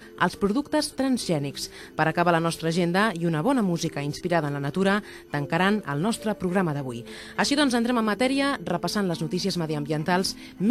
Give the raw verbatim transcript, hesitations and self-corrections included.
els productes transgènics. Per acabar la nostra agenda i una bona música inspirada en la natura tancaran el nostre programa d'avui. Així doncs, entrem en matèria repassant les notícies mediambientals